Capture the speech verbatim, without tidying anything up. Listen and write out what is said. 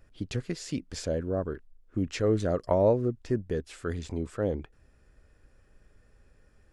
He took his seat beside Robert, who chose out all the tidbits for his new friend.